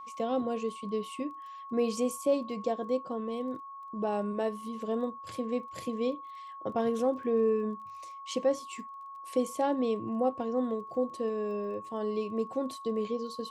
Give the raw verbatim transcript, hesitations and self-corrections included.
et cetera. Moi, je suis dessus, mais j'essaye de garder quand même bah, ma vie vraiment privée, privée. Euh, Par exemple, euh, je sais pas si tu fais ça, mais moi, par exemple, mon compte, euh, enfin, les, mes comptes de mes réseaux sociaux.